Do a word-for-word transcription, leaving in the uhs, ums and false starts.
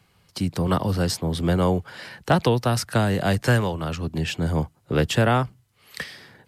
tou naozajstnou zmenou? Táto otázka je aj témou nášho dnešného večera.